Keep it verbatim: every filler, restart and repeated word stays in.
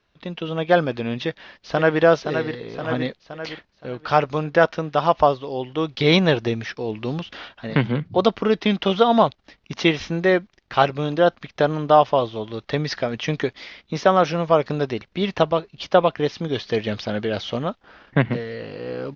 nikotin tozuna gelmeden önce sana biraz eee, hani e, karbonhidratın daha fazla olduğu gainer demiş olduğumuz hani Hı hı. o da protein tozu ama içerisinde karbonhidrat miktarının daha fazla olduğu temiz kahve. Çünkü insanlar şunun farkında değil. Bir tabak, iki tabak resmi göstereceğim sana biraz sonra. Hı hı. Eee,